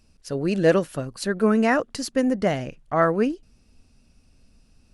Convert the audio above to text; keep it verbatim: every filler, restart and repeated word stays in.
So we little folks are going out to spend the day, are we?